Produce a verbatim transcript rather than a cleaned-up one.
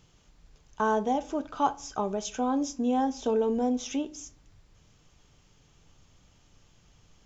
Are There Food Courts Or restaurants near Solomon Streets